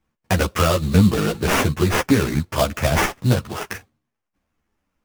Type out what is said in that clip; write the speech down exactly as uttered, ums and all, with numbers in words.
and a proud member of the Simply Scary Podcast Network.